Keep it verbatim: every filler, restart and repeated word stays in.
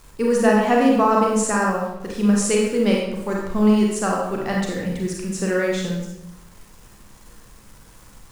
It was that heavy bobbing saddle that he must safely make before the pony itself would enter into his considerations.